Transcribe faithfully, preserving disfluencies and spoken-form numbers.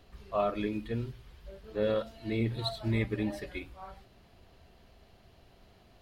Arlington, the nearest neighboring city.